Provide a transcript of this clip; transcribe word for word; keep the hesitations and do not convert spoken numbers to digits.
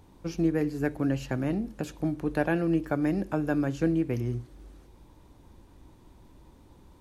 Els dos nivells de coneixement es computaran únicament el de major nivell.